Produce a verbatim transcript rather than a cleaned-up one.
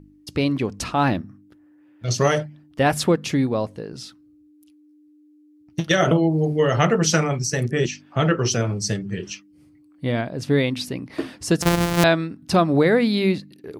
spend your time. That's right. That's what true wealth is. Yeah, no, we're one hundred percent on the same page. one hundred percent on the same page. Yeah, it's very interesting. So, um, Tom, where are you?